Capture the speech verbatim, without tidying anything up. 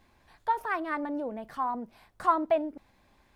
ก็ไฟล์งานมันอยู่ในคอมคอมเป็น